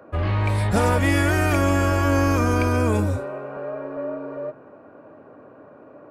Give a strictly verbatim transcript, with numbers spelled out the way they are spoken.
of you.